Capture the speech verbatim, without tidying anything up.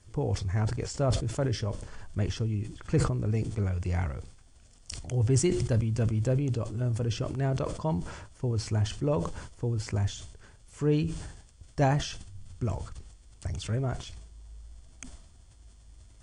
support on how to get started with Photoshop, make sure you click on the link below the arrow, or visit w w w dot learn photoshop now dot com forward slash blog forward slash free dash blog. Thanks very much.